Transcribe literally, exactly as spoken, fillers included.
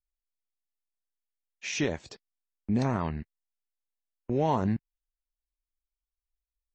Shift. Noun. one.